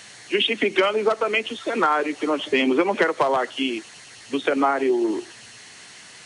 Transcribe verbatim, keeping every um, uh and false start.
justificando exatamente o cenário que nós temos. Eu não quero falar aqui do cenário